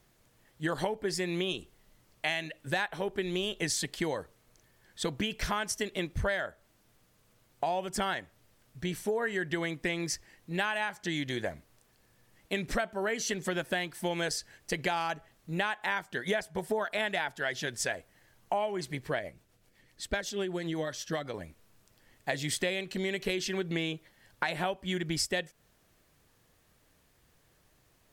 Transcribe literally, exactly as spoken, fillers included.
Your hope is in me, and that hope in me is secure. So be constant in prayer all the time, before you're doing things, not after you do them. In preparation for the thankfulness to God, not after. Yes, before and after, I should say. Always be praying, especially when you are struggling. As you stay in communication with me, I help you to be steadfast.